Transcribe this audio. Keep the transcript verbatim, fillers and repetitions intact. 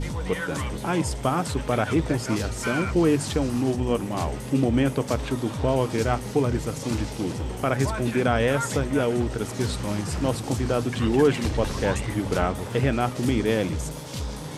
Portanto, há espaço para reconciliação ou este é um novo normal? Um momento a partir do qual haverá polarização de tudo? Para responder a essa e a outras questões, nosso convidado de hoje no podcast Rio Bravo é Renato Meirelles,